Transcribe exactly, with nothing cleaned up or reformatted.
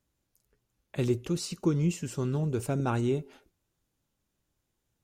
Elle est aussi connue sous son nom de femme mariée,